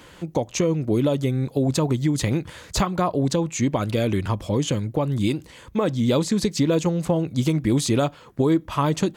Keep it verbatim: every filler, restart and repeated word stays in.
國將會啦應澳洲嘅邀請參加澳洲主辦嘅聯合海上軍演。咁啊，而有消息指咧，中方已經表示咧會派出